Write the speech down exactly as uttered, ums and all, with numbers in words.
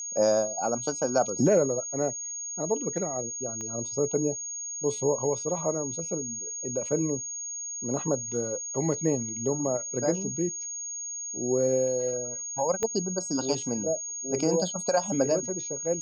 آه على مسلسل لا بس لا لا لا انا انا برضو بتكلم عن يعني على مسلسلات تانية. بص هو هو الصراحه انا المسلسل اللي قفلني من احمد آه، هما اتنين اللي هما رجاله فاهم. البيت و هو رجعت البيت بس اللي خايش وس- منه، لا لكن واللي انت هو شفت رايح الواد المدام. سيد الشغال